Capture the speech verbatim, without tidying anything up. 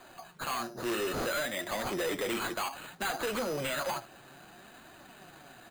抗是十二年同期的一个历史高。那最近五年哇，